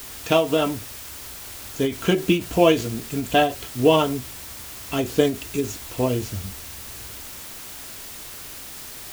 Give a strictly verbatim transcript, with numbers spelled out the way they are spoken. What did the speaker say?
tell them they could be poison. In fact, one, I think, is poison.